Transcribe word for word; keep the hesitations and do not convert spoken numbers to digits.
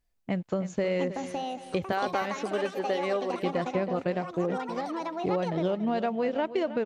Entonces, Entonces, estaba también súper entretenido porque te hacía correr a full. Y bueno, yo no era muy rápido, pero